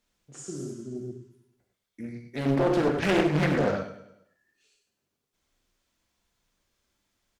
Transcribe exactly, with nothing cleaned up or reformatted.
and go to the pay window.